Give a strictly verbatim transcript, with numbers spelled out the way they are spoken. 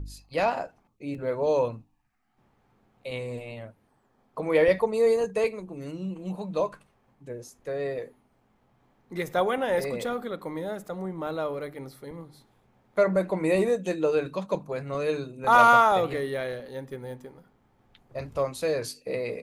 ya, y luego, eh, como ya había comido ahí en el Tec, me comí un, un hot dog de este, Y está buena, he eh, escuchado que la comida está muy mala ahora que nos fuimos. pero me comí de ahí de, de lo del Costco, pues, no del, de la Ah, ok, cafetería. ya, ya, ya entiendo, ya entiendo. Entonces, eh,